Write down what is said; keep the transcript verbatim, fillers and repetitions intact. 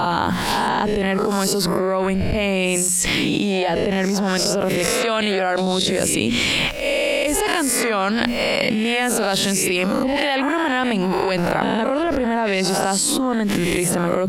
a tener como esos growing pains y a tener mis momentos de reflexión y llorar mucho y así. Esa canción, eh, Nia's Russian Steam, como que de alguna manera me encuentra. Me acuerdo la primera vez, yo estaba sumamente triste, me acuerdo